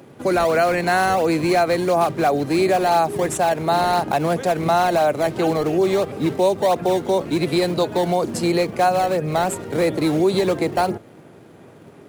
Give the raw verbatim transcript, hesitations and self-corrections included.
Colaborador en nada, hoy día verlos aplaudir a las Fuerzas Armadas, a nuestra Armada, la verdad es que es un orgullo y poco a poco ir viendo cómo Chile cada vez más retribuye lo que tanto